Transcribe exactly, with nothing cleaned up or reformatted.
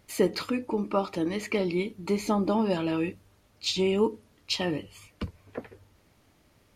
Cette rue comporte un escalier descendant vers la rue Diego Chávez.